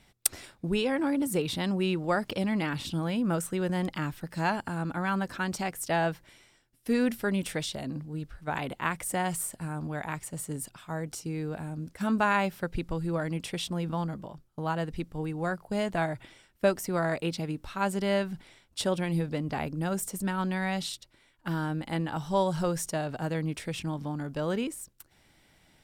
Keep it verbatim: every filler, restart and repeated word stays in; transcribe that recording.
We are an organization. We work internationally, mostly within Africa, um, around the context of food for nutrition. We provide access um, where access is hard to um, come by for people who are nutritionally vulnerable. A lot of the people we work with are folks who are H I V positive, children who have been diagnosed as malnourished, um, and a whole host of other nutritional vulnerabilities.